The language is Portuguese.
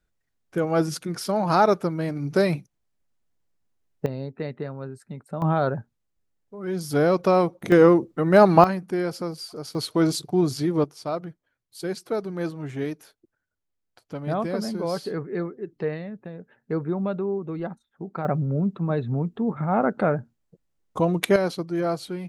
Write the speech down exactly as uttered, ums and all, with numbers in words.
Tem umas skins que são raras também, não tem? Tem, tem, tem umas skins que são raras. Pois é, eu, tava, que eu, eu me amarro em ter essas, essas coisas exclusivas, sabe? Não sei se tu é do mesmo jeito. Tu também Não, tem também gosto. esses. Eu, eu, eu tenho, tenho. Eu vi uma do, do Yasu, cara, muito, mas muito rara, cara. Como que é essa do Yasuo aí?